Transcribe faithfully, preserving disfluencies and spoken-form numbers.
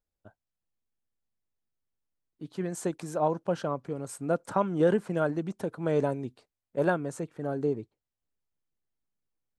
iki bin sekiz Avrupa Şampiyonası'nda tam yarı finalde bir takıma elendik. Elenmesek finaldeydik.